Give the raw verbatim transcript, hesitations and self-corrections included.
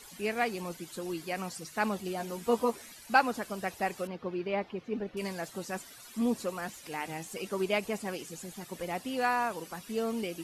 tierra y hemos dicho, uy, ya nos estamos liando un poco, vamos a contactar con Ecovidea, que siempre tienen las cosas mucho más claras. Ecovidea, ya sabéis, es esa cooperativa, agrupación de